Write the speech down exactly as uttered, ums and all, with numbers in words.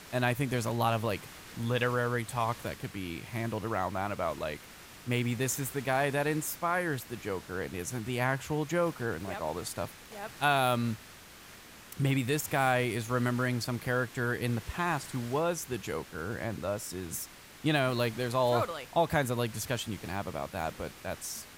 And I think there's a lot of like literary talk that could be handled around that about like, maybe this is the guy that inspires the Joker and isn't the actual Joker and like yep. all this stuff. Yep. Um, maybe this guy is remembering some character in the past who was the Joker and thus is, you know, like there's all, totally. all kinds of like discussion you can have about that, but that's